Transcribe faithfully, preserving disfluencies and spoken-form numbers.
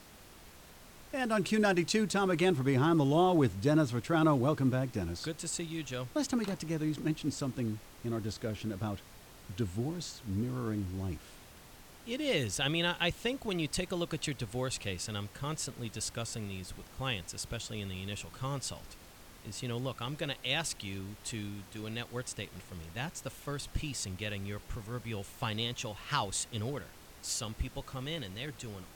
And on Q ninety-two, Tom again for Behind the Law with Dennis Vetrano. Welcome back, Dennis. Good to see you, Joe. Last time we got together, you mentioned something in our discussion about divorce mirroring life. It is. I mean, I, I think when you take a look at your divorce case, and I'm constantly discussing these with clients, especially in the initial consult, is, you know, look, I'm going to ask you to do a net worth statement for me. That's the first piece in getting your proverbial financial house in order. Some people come in and they're doing